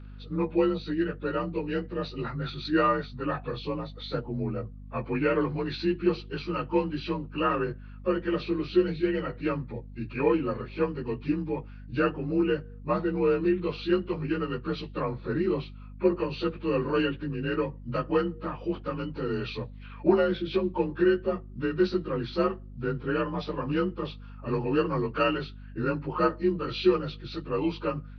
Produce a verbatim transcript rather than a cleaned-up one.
No pueden seguir esperando mientras las necesidades de las personas se acumulan. Apoyar a los municipios es una condición clave para que las soluciones lleguen a tiempo y que hoy la región de Coquimbo ya acumule más de nueve mil doscientos millones de pesos transferidos por concepto del royalty minero da cuenta justamente de eso. Una decisión concreta de descentralizar, de entregar más herramientas a los gobiernos locales y de empujar inversiones que se traduzcan